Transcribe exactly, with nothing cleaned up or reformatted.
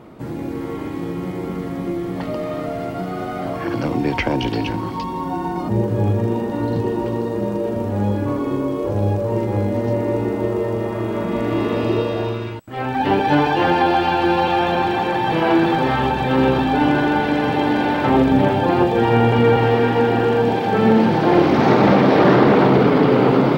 That would be a tragedy, John.